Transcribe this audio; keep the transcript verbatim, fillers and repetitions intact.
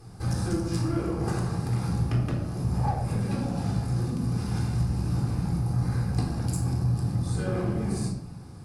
So true. So